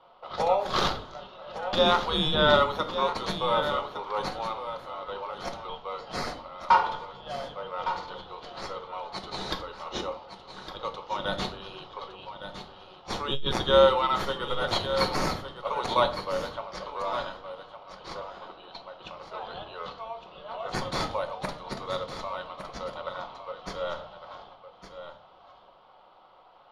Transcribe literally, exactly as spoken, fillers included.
Yeah, we uh, we had the brokers for for race one. Uh, they wanted us to build boats. Uh, they ran into difficulties, so the molds just very much shot. They got to a point actually, probably three years ago when I figured that actually, I'd always liked the boat. They're coming from Rhino. They're coming from Rhino. Maybe trying to build it in Europe. There's quite obstacles to that at the time, and so it never happened. But uh,